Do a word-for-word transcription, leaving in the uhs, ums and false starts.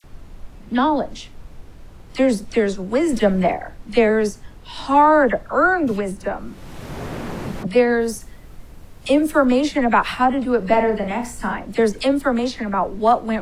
knowledge. There's, there's wisdom there. There's hard-earned wisdom. There's information about how to do it better the next time. There's information about what went